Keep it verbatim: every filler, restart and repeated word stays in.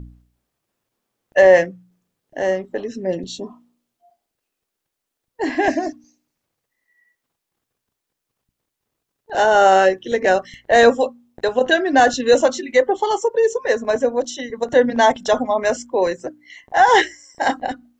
É, é, infelizmente. Ai, que legal. É, eu vou, eu vou terminar de ver, eu só te liguei pra falar sobre isso mesmo, mas eu vou te, eu vou terminar aqui de arrumar minhas coisas.